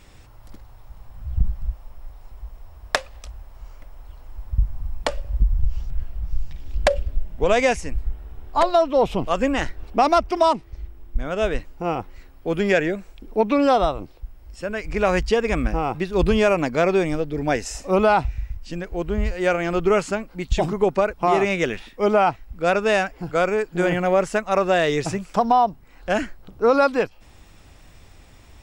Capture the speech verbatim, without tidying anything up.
Kolay gelsin. Allah razı olsun. Adın ne? Mehmet Duman. Mehmet abi. Ha. Odun yarıyor. Odun yararın. Sen de iki laf edecektik ama biz odun yarana Garadağ'ın yanında durmayız. Öyle. Şimdi odun yaranın yanında durarsan bir çıpkı kopar, ha. bir yerine gelir. Öyle. Garadağ, Garadağ'ın yanına varsan Aradağ'a yersin. Tamam. He? Öyledir.